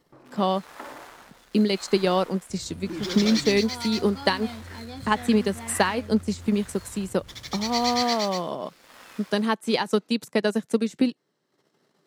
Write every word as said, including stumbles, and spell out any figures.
im letzten Jahr und es war wirklich nicht schön gewesen. Und dann hat sie mir das gesagt und es war für mich so, gewesen, so oh. Und dann hat sie auch so Tipps gegeben, dass ich zum Beispiel